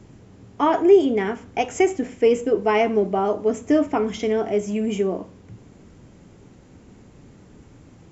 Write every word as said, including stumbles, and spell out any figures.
oddly enough access to Facebook via mobile was still functional as usual